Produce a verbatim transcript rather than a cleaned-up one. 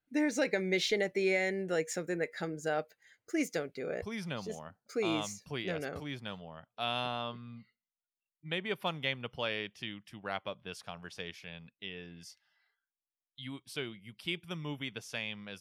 there's like a mission at the end, like something that comes up. Please don't do it. Please no Just, more. Please. Um, please, no, yes, no. please no more. Um, maybe a fun game to play to to wrap up this conversation is you. So you keep the movie the same as